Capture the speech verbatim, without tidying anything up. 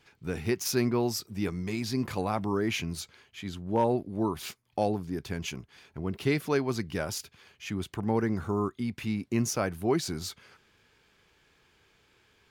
the hit singles, the amazing collaborations. She's well worth all of the attention. And when K-Flay was a guest, she was promoting her E P Inside Voices.